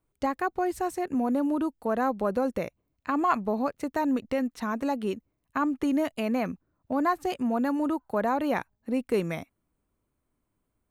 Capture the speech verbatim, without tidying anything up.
ᱴᱟᱠᱟ ᱯᱚᱭᱥᱟ ᱥᱮᱫ ᱢᱚᱱᱮ ᱢᱩᱨᱩᱠ ᱠᱚᱨᱟᱣ ᱵᱚᱫᱚᱞᱛᱮ ᱟᱢᱟᱜ ᱵᱚᱦᱚᱜ ᱪᱮᱛᱟᱱ ᱢᱤᱫᱴᱟᱝ ᱪᱷᱟᱫ ᱞᱟᱹᱜᱤᱫ ᱟᱢ ᱛᱤᱱᱟᱹᱜ ᱮᱱᱮᱢ ᱚᱱᱟ ᱥᱮᱪ ᱢᱚᱱᱮ ᱢᱩᱨᱩᱠ ᱠᱚᱨᱟᱣ ᱨᱮᱭᱟᱜ ᱨᱤᱠᱟᱹᱭ ᱢᱮ ᱾